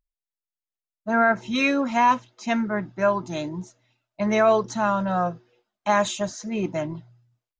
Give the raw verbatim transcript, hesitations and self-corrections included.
There are a few half-timbered buildings in the old town of Aschersleben.